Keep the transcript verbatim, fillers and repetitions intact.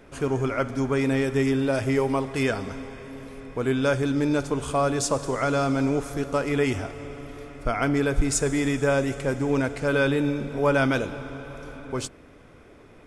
يغفره العبد بين يدي الله يوم القيامة، ولله المنة الخالصة على من وفق إليها فعمل في سبيل ذلك دون كلل ولا ملل.